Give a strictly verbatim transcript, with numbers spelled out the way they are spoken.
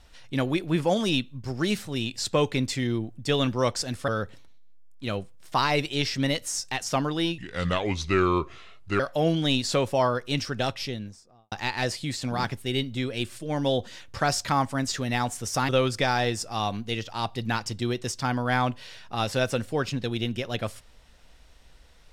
you know, we, we've only briefly spoken to Dillon Brooks and for, you know, five-ish minutes at Summer League. And that was their, their, their only, so far, introductions uh, as Houston Rockets. They didn't do a formal press conference to announce the sign of those guys. Um, they just opted not to do it this time around. Uh, so that's unfortunate that we didn't get like a